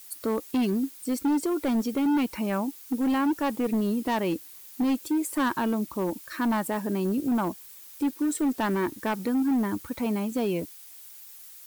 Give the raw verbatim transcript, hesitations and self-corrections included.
थ' इं जिस्निजौ दाइनजिदाइन मायथाइयाव गुलाम कादिरनि दारै नैथि शाह आलमखौ खाना जाहोनायनि उनाव टिपु सुल्ताना गाबदों होनना फोथायनाय जायो।